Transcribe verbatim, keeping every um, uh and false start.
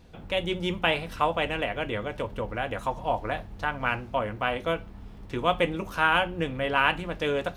แกยิ้มยิ้มไปให้เขาไปนั่นแหละก็เดี๋ยวก็จบจบแล้วเดี๋ยวเขาก็ออกแล้วช่างมันปล่อยมันไปก็ถือว่าเป็นลูกค้าหนึ่งในร้านที่มาเจอสัก